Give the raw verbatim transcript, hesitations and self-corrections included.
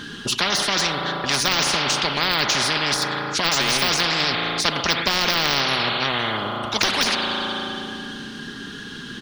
Os caras fazem, eles assam os tomates, eles fazem, fazem sabe, prepara